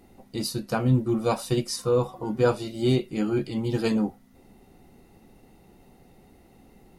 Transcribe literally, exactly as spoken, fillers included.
et se termine boulevard Félix-Faure, Aubervilliers et rue Émile Reynaud.